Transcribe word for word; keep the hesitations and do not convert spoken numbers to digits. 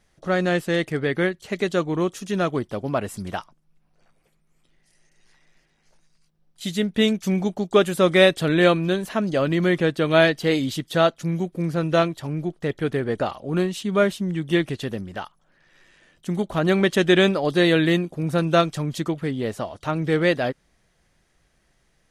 우크라이나에서의 계획을 체계적으로 추진하고 있다고 말했습니다. 시진핑 중국 국가주석의 전례 없는 삼 연임을 결정할 제이십 차 중국 공산당 전국 대표대회가 오는 시월 십육일 개최됩니다. 중국 관영 매체들은 어제 열린 공산당 정치국 회의에서 당대회 날